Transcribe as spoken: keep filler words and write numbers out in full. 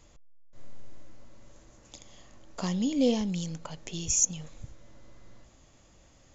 камиль и аминка песни